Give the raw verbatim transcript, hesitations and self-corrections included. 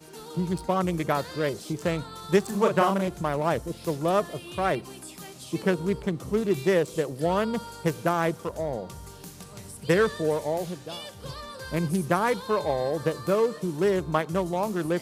He's responding to God's grace. He's saying, this is what dominates my life. It's the love of Christ. Because we've concluded this, that one has died for all. Therefore, all have died. And he died for all, that those who live might no longer live